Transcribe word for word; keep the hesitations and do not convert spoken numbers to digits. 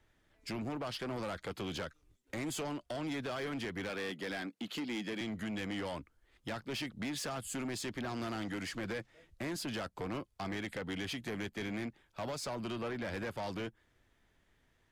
Cumhurbaşkanı olarak katılacak. En son on yedi ay önce bir araya gelen iki liderin gündemi yoğun. Yaklaşık bir saat sürmesi planlanan görüşmede en sıcak konu Amerika Birleşik Devletleri'nin hava saldırılarıyla hedef aldığı